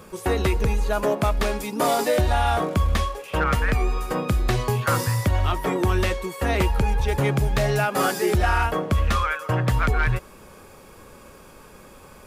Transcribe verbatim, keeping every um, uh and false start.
C'est l'église, jamais pas pour me demander là. Jamais, jamais. Environ les tout fait écrit, checker pour belle la Mandela.